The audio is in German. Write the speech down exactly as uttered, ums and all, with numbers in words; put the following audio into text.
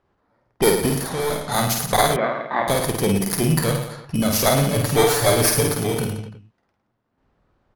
Der Bildhauer Ernst Barlach arbeitete mit Klinker, die nach seinem Entwurf hergestellt wurden.